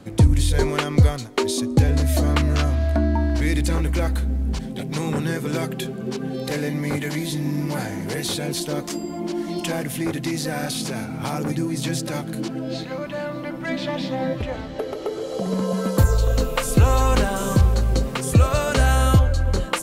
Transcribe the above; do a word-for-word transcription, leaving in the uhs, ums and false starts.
We do the same when I'm gone. I said, tell me if I'm wrong. Read it on the clock, like no one ever locked. Telling me the reason why race shall stop. Try to flee the disaster, all we do is just talk. Slow down, the pressure shall drop. Slow down.